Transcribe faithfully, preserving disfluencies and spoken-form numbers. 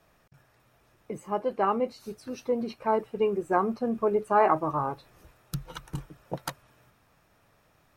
Es hatte damit die Zuständigkeit für den gesamten Polizeiapparat.